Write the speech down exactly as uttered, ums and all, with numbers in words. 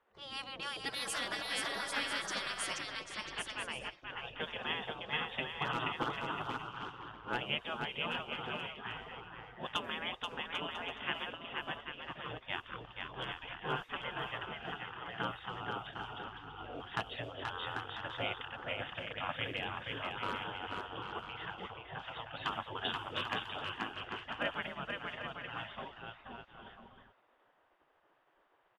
ये वीडियो इतना ज्यादा वायरल हो जाएगा अचानक से क्योंकि मैं ये जो वीडियो वो तो मैंने तो मैंने क्या क्या बड़े बड़े बड़े बड़े